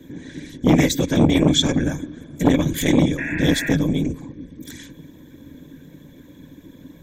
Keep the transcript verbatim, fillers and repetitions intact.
Y de esto también nos habla el Evangelio de este domingo.